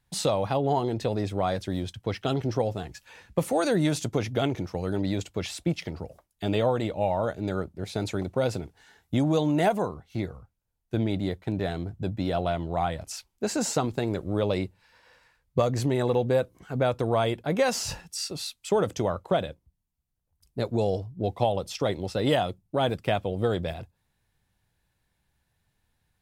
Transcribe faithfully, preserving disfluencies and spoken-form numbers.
So how long until these riots are used to push gun control? Thanks. Before they're used to push gun control, they're going to be used to push speech control. And they already are, and they're they're censoring the president. You will never hear the media condemn the B L M riots. This is something that really bugs me a little bit about the right. I guess it's sort of to our credit that we'll we'll call it straight and we'll say, yeah, riot at the Capitol, very bad.